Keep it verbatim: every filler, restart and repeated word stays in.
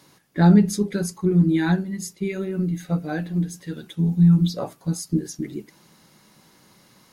Damit zog das Kolonialministerium die Verwaltung des Territoriums auf Kosten des Militärs.